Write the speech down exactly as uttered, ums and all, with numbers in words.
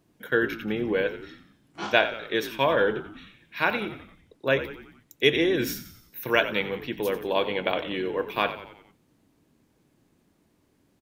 encouraged me with that is hard. How do you, like, it is threatening when people are blogging about you or pod